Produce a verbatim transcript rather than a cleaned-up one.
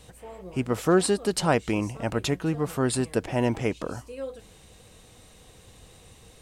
He prefers it to typing, and particularly prefers it to pen and paper.